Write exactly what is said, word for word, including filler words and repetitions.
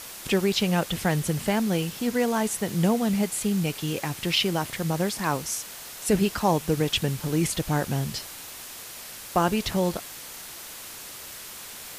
After reaching out to friends and family, he realized that no one had seen Nikki after she left her mother's house, so he called the Richmond Police Department. Bobby told